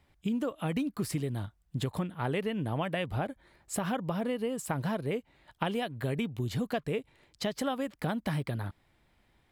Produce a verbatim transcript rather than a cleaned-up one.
ᱤᱧ ᱫᱚ ᱟᱹᱰᱤᱧ ᱠᱩᱥᱤ ᱞᱮᱱᱟ ᱡᱚᱠᱷᱚᱱ ᱟᱞᱮᱨᱮᱱ ᱱᱟᱶᱟ ᱰᱨᱟᱭᱵᱷᱟᱨ ᱥᱟᱦᱟᱨ ᱵᱟᱦᱨᱮ ᱨᱮ ᱥᱟᱸᱜᱷᱟᱨ ᱨᱮ ᱟᱞᱮᱭᱟᱜ ᱜᱟᱹᱰᱤ ᱵᱩᱡᱷᱟᱹᱣ ᱠᱟᱛᱮᱭ ᱪᱟᱪᱟᱞᱟᱣᱮᱫ ᱠᱟᱱ ᱛᱟᱦᱮᱸ ᱠᱟᱱᱟ ᱾